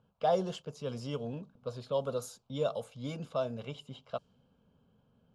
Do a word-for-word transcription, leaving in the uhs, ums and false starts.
geile Spezialisierung, dass ich glaube, dass ihr auf jeden Fall 'n richtig kra